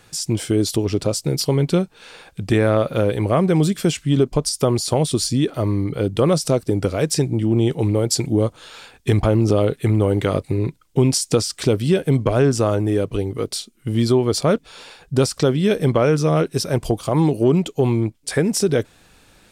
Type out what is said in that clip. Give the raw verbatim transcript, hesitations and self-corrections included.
für historische Tasteninstrumente, der äh, im Rahmen der Musikfestspiele Potsdam Sanssouci am äh, Donnerstag, den dreizehnten Juni um neunzehn Uhr im Palmensaal im Neuen Garten uns das Klavier im Ballsaal näher bringen wird. Wieso, weshalb? Das Klavier im Ballsaal ist ein Programm rund um Tänze der